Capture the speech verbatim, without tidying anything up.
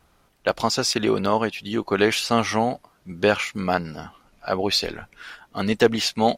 La princesse Éléonore étudie au collège Saint-Jean Berchmans à Bruxelles, un établissement